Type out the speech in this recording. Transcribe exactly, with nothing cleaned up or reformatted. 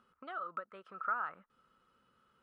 No, but they can cry.